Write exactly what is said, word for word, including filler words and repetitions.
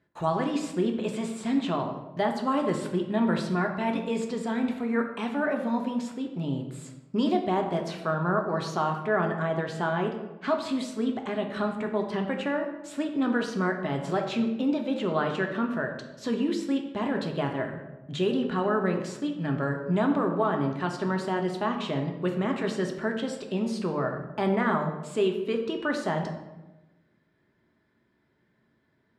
Quality sleep is essential. That's why the Sleep Number Smart Bed is designed for your ever-evolving sleep needs. Need a bed that's firmer or softer on either side? Helps you sleep at a comfortable temperature? Sleep Number Smart Beds let you individualize your comfort, so you sleep better together. J D Power ranks Sleep Number number one in customer satisfaction with mattresses purchased in-store. And now, save fifty percent